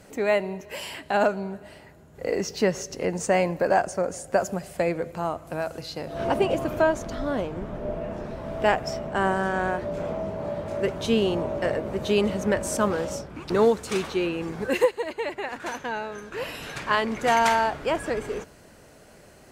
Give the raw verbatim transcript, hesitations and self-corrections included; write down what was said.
to end. Um, it's just insane, but that's what's that's my favourite part about the show. I think it's the first time that uh, that Jean, uh, the Jean has met Summers. Naughty Jean. um, and uh, yeah, so it's. it's